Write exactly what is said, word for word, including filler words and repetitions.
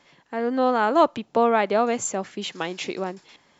I don't know lah a lot of people right they all very selfish mind trick one